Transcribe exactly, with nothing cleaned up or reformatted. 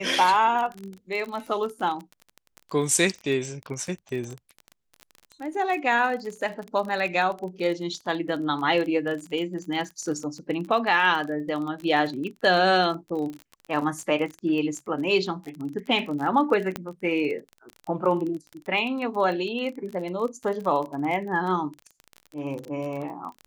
tentar ver uma solução. Com certeza, com certeza. Mas é legal, de certa forma é legal, porque a gente está lidando na maioria das vezes, né? As pessoas estão super empolgadas, é uma viagem e tanto, é umas férias que eles planejam por muito tempo, não é uma coisa que você comprou um bilhete de trem, eu vou ali, trinta minutos, estou de volta, né? Não, é, é